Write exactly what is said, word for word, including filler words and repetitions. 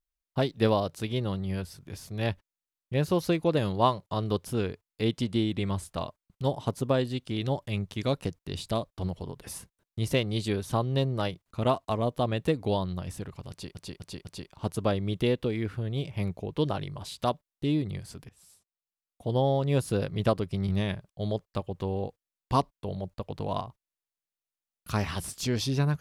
はい。では次のニュースですね。幻想水湖伝ワンアンドツー エイチディー リマスターの発売時期の延期が決定したとのことです。にせんにじゅうさんねん内から改めてご案内する形、発売未定というふうに変更となりましたっていうニュースです。このニュース見たときにね、思ったことを、パッと思ったことは、開発中止じゃなく